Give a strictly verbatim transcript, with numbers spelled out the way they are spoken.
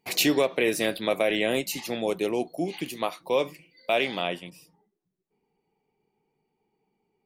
O artigo apresenta uma variante de um modelo oculto de Markov para imagens.